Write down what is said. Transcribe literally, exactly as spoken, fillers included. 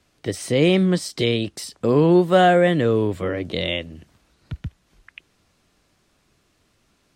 The same mistakes over and over again.